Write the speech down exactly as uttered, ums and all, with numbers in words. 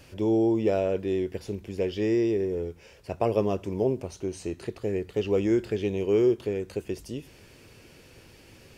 D'eau, il y a des personnes plus âgées, et, euh, ça parle vraiment à tout le monde parce que c'est très, très, très joyeux, très généreux, très, très festif.